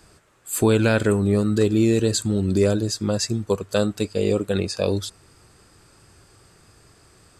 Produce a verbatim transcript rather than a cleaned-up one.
Fue la reunión de líderes mundiales más importante que haya organizado usted.